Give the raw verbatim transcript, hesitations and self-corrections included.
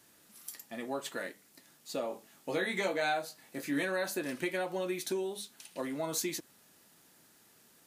and it works great. So, well, there you go, guys. If you're interested in picking up one of these tools, or you want to see some